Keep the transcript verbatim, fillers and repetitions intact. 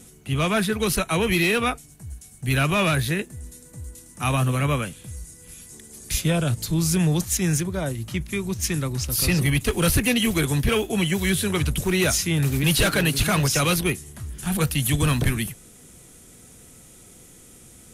bibabaje rwose abo bireba birababaje abantu barababaye Fiara tuzi mu butsinzi bwayo ikipe yo gutsinda gusa kazo sindwe bite urasebye n'igihugu ariko umupira wo mu gihugu yusindwa bitatu kuriya sindwe ni cyakane kikango cyabazwe havuga ati igihugu na mupira uriyo